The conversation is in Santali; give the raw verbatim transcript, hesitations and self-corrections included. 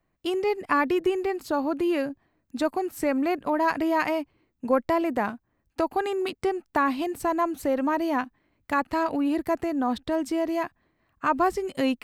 ᱤᱧᱨᱮᱱ ᱟᱹᱰᱤ ᱫᱤᱱ ᱨᱮᱱ ᱥᱚᱦᱮᱫᱤᱭᱟᱹ ᱡᱚᱠᱷᱚᱱ ᱥᱮᱢᱞᱮᱫ ᱚᱲᱟᱜ ᱨᱮᱭᱟᱜ ᱮ ᱜᱚᱴᱟ ᱞᱮᱫᱟ ᱛᱚᱠᱷᱚᱱ ᱤᱧ ᱢᱤᱫᱴᱟᱝ ᱛᱟᱦᱮᱱ ᱥᱟᱱᱟᱢ ᱥᱮᱨᱢᱟ ᱨᱮᱭᱟᱜ ᱠᱟᱛᱷᱟ ᱩᱭᱦᱟᱹᱨ ᱠᱟᱛᱮ ᱱᱚᱥᱴᱟᱞᱡᱤᱭᱟ ᱨᱮᱭᱟᱜ ᱟᱵᱷᱟᱥ ᱤᱧ ᱟᱹᱭᱠᱟᱹᱣᱟ ᱾